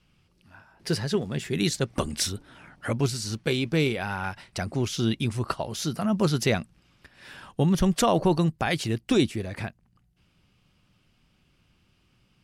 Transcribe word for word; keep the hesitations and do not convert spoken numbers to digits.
这才是我们学历史的本质，而不是只是背一背啊，讲故事应付考试，当然不是这样。我们从赵括跟白起的对决来看，